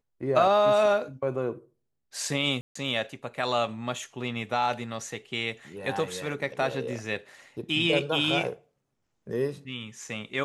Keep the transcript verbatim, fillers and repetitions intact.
Yeah, isso é Ah, bué dele. sim, sim, é tipo aquela masculinidade e não sei quê. Eu estou Yeah, a perceber yeah, o que é que yeah, estás yeah, a yeah. dizer. Tipo, ganda E, raio. Diz? Sim, sim. Eu,